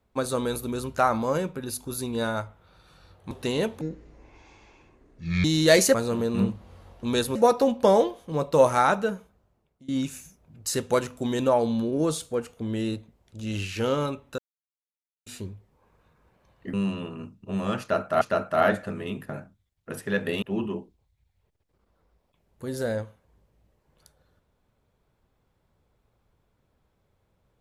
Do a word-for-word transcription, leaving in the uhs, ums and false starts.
mais ou menos do mesmo tamanho para eles cozinhar um tempo. E aí você mais ou menos o mesmo. Bota um pão, uma torrada e você pode comer no almoço, pode comer de janta, enfim. Um, um lanche da tarde, da tarde também, cara. Parece que ele é bem tudo. Pois é.